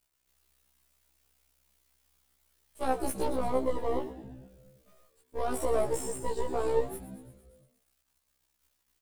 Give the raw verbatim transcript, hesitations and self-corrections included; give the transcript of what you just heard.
Tô acostumada, né? Nossa, logo assista demais.